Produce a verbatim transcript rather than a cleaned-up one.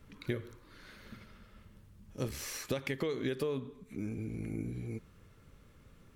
Jo. Tak jako je to